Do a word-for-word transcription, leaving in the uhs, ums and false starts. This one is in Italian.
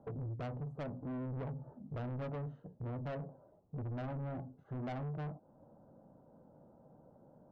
Pakistan, India, Bangladesh, Nepal, Birmania, Sri Lanka,